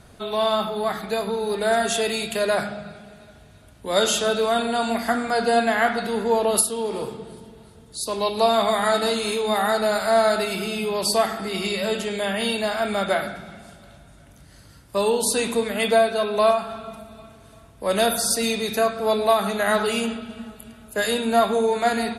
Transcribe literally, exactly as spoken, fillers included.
الله وحده لا شريك له وأشهد أن محمدا عبده ورسوله صلى الله عليه وعلى آله وصحبه أجمعين. أما بعد، فأوصيكم عباد الله ونفسي بتقوى الله العظيم، فإنه من